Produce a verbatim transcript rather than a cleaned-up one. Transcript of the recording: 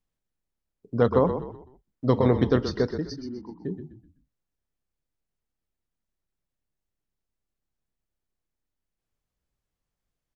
D'accord. Donc en hôpital psychiatrique, si j'ai bien compris.